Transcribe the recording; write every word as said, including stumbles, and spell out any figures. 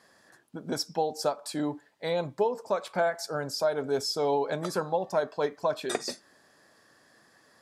that this bolts up to, and both clutch packs are inside of this. So, and these are multi-plate clutches.